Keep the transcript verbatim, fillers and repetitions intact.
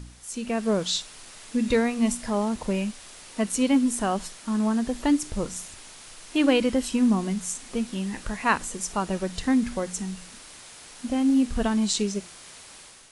see Gavroche, who during this colloquy had seated himself on one of the fence posts. He waited a few moments, thinking that perhaps his father would turn towards him. Then he put on his shoes again.